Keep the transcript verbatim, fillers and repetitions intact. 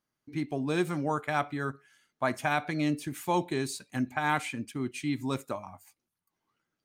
people live and work happier by tapping into focus and passion to achieve liftoff.